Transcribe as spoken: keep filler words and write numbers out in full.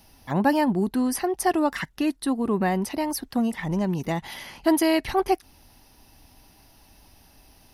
양방향 모두 삼 차로와 갓길 쪽으로만 차량 소통이 가능합니다. 현재 평택